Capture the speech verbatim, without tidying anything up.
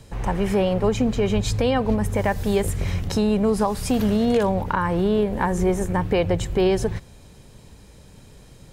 Está vivendo. Hoje em dia a gente tem algumas terapias que nos auxiliam aí, às vezes, na perda de peso.